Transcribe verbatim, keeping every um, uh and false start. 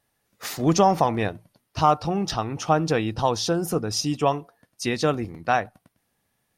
服装方面，他通常穿着一套深色的西装，结着领带。